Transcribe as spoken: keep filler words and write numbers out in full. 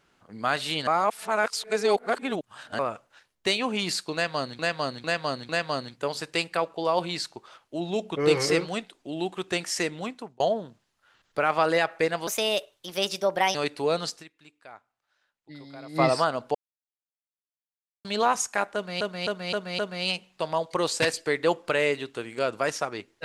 Imagina, ah, Farax, quer dizer, eu tem o risco, né, mano? Né, mano? Né, mano? Né, mano? Então você tem que calcular o risco. O lucro tem que ser Uhum. muito, o lucro tem que ser muito bom para valer a pena você, Você, em vez de dobrar em em oito anos, triplicar. Porque o cara fala, Isso. mano, pode me lascar também, também, também, também, também, tomar um processo, perder o prédio, tá ligado? Vai saber.